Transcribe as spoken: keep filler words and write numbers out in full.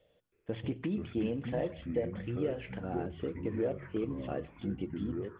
Das Gebiet jenseits der Trierer Straße gehört ebenfalls zum Gebiet